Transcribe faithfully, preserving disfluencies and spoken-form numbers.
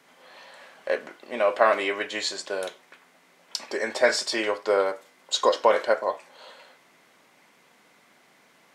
It, you know, apparently it reduces the the intensity of the Scotch bonnet pepper.